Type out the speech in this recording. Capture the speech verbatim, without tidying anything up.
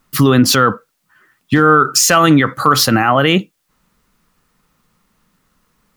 influencer, you're selling your personality.